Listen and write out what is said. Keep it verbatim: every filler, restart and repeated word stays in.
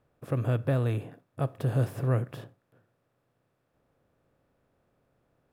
from her belly up to her throat.